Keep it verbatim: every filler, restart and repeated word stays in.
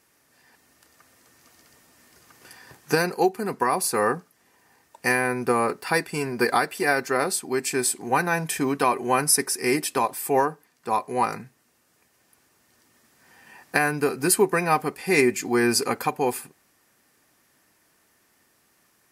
Then open a browser and uh, type in the I P address, which is one ninety-two dot one sixty-eight dot four dot one. And uh, this will bring up a page with a couple of